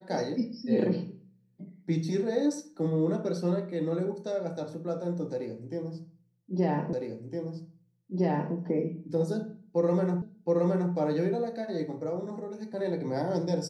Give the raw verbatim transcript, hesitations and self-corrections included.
calle. eh, Pichirre. Pichirre es como una persona que no le gusta gastar su plata en tonterías, ¿entiendes? Ya, Tonterías, ¿entiendes? ya, ok. Entonces, por lo menos, por lo menos para yo ir a la calle y comprar unos roles de canela que me van a vender